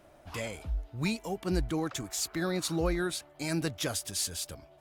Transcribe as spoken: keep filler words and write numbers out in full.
day, we open the door to experienced lawyers and the justice system.